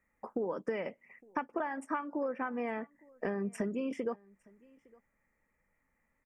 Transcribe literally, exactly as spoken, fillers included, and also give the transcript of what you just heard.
库，对，它突然仓库上面，嗯，曾经是个